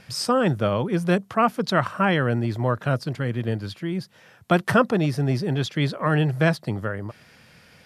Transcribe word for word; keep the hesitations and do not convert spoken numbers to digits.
sign, though, is that profits are higher in these more concentrated industries, but companies in these industries aren't investing very much.